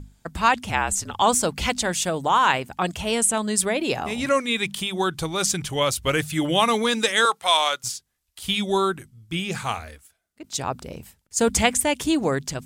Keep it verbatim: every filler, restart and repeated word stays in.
our podcast and also catch our show live on K S L News Radio. Now, you don't need a keyword to listen to us, but if you want to win the AirPods, keyword Beehive. Good job, Dave. So text that keyword to